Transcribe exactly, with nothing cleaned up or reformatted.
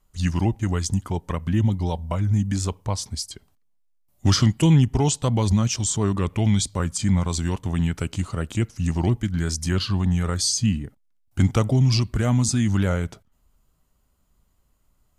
В Европе возникла проблема глобальной безопасности. Вашингтон не просто обозначил свою готовность пойти на развертывание таких ракет в Европе для сдерживания России. Пентагон уже прямо заявляет: